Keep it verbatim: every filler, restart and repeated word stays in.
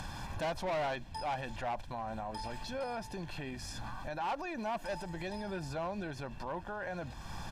That's why I, I had dropped mine. I was like, just in case. And oddly enough, at the beginning of the zone, there's a broker and a